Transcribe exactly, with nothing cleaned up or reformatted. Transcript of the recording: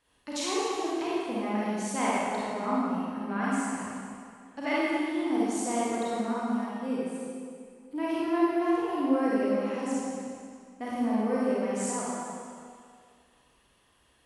I tried to think of anything I might have said or done wrongly on my side, of anything he might have said or done wrongly on his, and I can remember nothing unworthy of my husband, nothing unworthy of myself.